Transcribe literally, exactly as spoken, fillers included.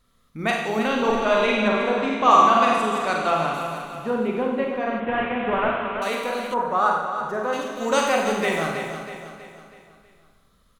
ਮੈਂ ਉਹਨਾਂ ਲੋਕਾਂ ਲਈ ਨਫ਼ਰਤ ਦੀ ਭਾਵਨਾ ਮਹਿਸੂਸ ਕਰਦਾ ਹਾਂ ਜੋ ਨਿਗਮ ਦੇ ਕਰਮਚਾਰੀਆਂ ਦੁਆਰਾ ਸਫ਼ਾਈ ਕਰਨ ਤੋਂ ਬਾਅਦ ਜਗ੍ਹਾ ਨੂੰ ਕੂੜਾ ਕਰ ਦਿੰਦੇ ਹਨ।